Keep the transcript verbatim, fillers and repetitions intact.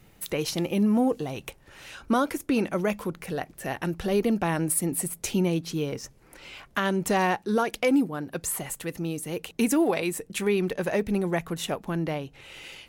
station in Mortlake. Mark has been a record collector and played in bands since his teenage years. And uh, like anyone obsessed with music, he's always dreamed of opening a record shop one day.